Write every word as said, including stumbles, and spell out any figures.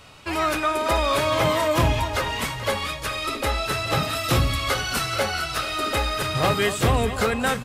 હવે શોખ ન